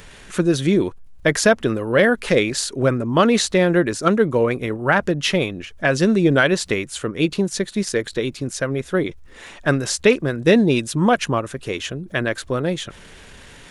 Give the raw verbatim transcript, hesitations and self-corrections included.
for this view, except in the rare case when the money standard is undergoing a rapid change, as in the United States from eighteen sixty-six to eighteen seventy-three, and the statement then needs much modification and explanation.